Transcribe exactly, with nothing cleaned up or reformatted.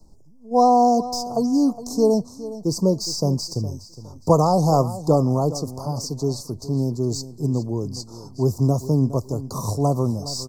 What? Are you kidding? This makes sense to me. But I have done rites of passages for teenagers in the woods with nothing but their cleverness